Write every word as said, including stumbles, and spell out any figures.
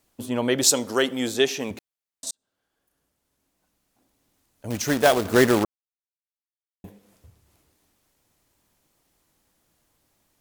you know, maybe some great musician comes, and we treat that with greater